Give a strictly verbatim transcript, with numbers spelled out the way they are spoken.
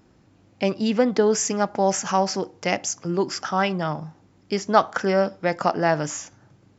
and even though Singapore's household debts looks high now it's not clear record levels